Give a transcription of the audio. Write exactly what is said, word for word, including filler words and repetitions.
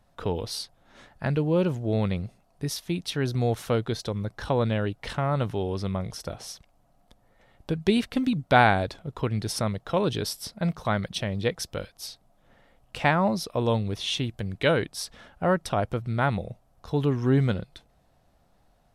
course. And a word of warning, this feature is more focused on the culinary carnivores amongst us. But beef can be bad, according to some ecologists and climate change experts. Cows, along with sheep and goats, are a type of mammal called a ruminant.